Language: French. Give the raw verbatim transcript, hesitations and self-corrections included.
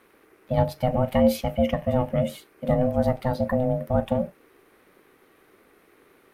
L'identité bretonne s'y affiche de plus en plus, et de nombreux acteurs économiques bretons